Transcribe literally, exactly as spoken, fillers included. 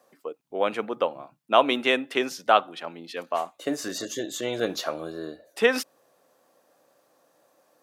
分，我完全不懂啊。然后明天天使大谷翔平先发，天使是最近是很强的是？天使